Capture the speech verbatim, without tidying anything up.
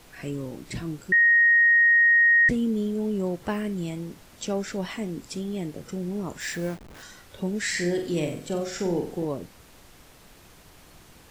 还有唱歌。是一名拥有八年教授汉语经验的中文老师，同时也教授过